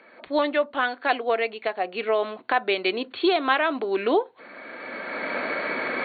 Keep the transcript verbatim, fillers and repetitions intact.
puonjo pang kaluwore gi kaka girom ka bende nitie marambulu